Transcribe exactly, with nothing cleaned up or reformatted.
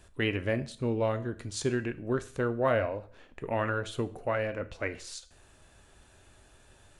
Great events no longer considered it worth their while to honor so quiet a place.